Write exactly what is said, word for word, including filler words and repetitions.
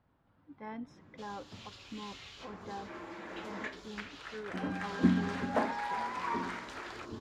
Dense clouds of smoke or dust can be seen throughout our viewing district.